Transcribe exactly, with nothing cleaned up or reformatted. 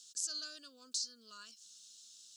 Salona wanted in life.